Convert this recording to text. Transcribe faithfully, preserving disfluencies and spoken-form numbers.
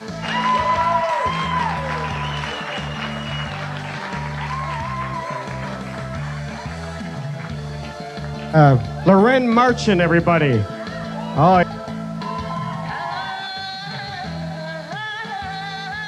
Uh, Loren Marchand, everybody. Oh.